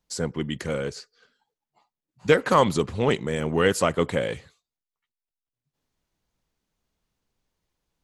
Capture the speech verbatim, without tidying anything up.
simply because there comes a point, man, where it's like, okay,